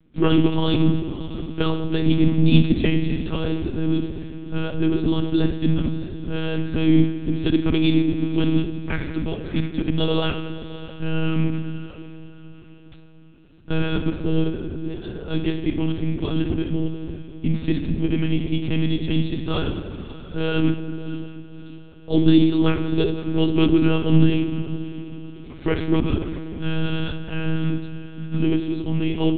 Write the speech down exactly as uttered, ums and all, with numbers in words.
My mind felt many unique changes at times that there was, uh, there was life left in them, and so instead of coming in when back to the box, he took another lap. Um, uh, before, I guess people were got a little bit more insistent with him, and he came in and changed his style. Um, on the lap that Rosberg was out on the fresh rubber, uh, and Lewis was on the old